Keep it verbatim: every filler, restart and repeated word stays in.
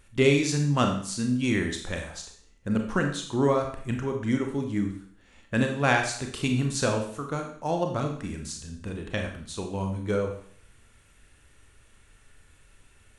Days and months and years passed, and the prince grew up into a beautiful youth, and at last the king himself forgot all about the incident that had happened so long ago.